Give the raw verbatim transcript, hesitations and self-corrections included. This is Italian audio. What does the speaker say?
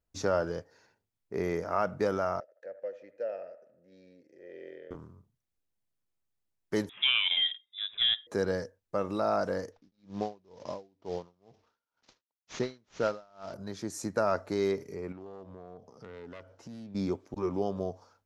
artificiale eh, abbia la capacità di eh, pensare, parlare in modo autonomo senza la necessità che eh, l'uomo eh, l'attivi oppure l'uomo